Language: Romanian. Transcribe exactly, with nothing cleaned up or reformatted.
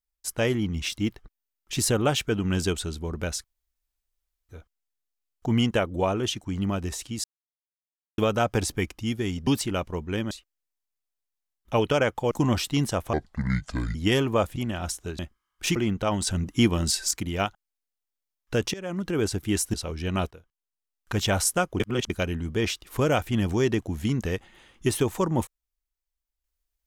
stai liniștit și să-L lași pe Dumnezeu să-ți vorbească. Cu mintea goală și cu inima deschisă, îți va da perspective, iluții la probleme. Autoarea cu cunoștința faptului că El va fi astăzi. Și Colin Townsend Evans scria: tăcerea nu trebuie să fie stânsă sau jenată, căci a sta cu pe care îl iubești, fără a fi nevoie de cuvinte, este o formă